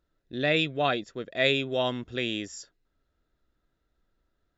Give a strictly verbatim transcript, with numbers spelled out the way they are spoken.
Lay white with A one, please.